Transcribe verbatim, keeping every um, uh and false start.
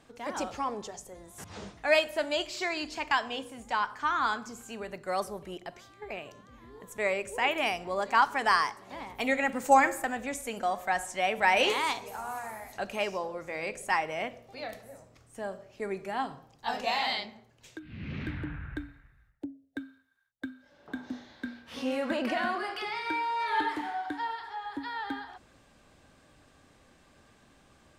Pretty prom dresses. All right, so make sure you check out Macy's dot com to see where the girls will be appearing. It's very exciting. We'll look out for that. Yeah. And you're gonna perform some of your single for us today, right? Yes. We are. Okay, well, we're very excited. We are too. So here we go. Again. Here we go again.